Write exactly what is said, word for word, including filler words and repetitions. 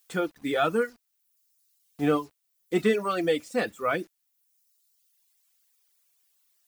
took the other, you know, it didn't really make sense, right?